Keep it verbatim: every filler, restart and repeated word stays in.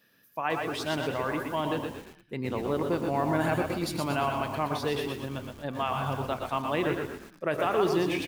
five percent of it already funded. They need a little bit more. I'm going to have a piece coming out in my conversation with him at, at mile high huddle dot com later. But I thought it was interesting.